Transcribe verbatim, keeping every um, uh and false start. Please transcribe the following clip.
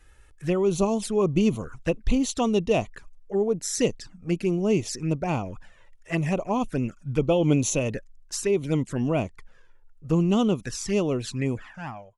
There was also a beaver that paced on the deck, or would sit, making lace in the bow, and had often, the bellman said, saved them from wreck, though none of the sailors knew how.